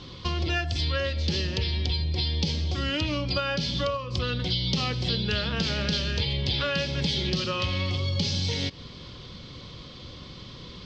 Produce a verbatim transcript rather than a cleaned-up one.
that's raging through my frozen heart tonight. I'm missing you at all.